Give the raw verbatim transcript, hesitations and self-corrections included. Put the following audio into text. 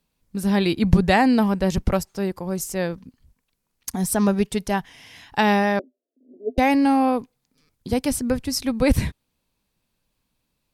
взагалі і буденного, навіть просто якогось самовідчуття. Е, звичайно, як я себе вчусь любити?